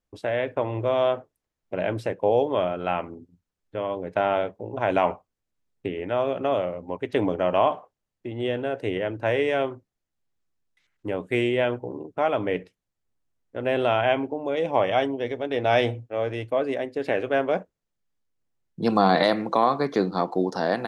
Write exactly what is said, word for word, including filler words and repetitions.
sẽ không có, gọi là em sẽ cố mà làm cho người ta cũng hài lòng, thì nó nó ở một cái chừng mực nào đó. Tuy nhiên á, thì em thấy um, nhiều khi em cũng khá là mệt, cho nên là em cũng mới hỏi anh về cái vấn đề này, rồi thì có gì anh chia sẻ giúp em với. Nhưng mà em có cái trường hợp cụ thể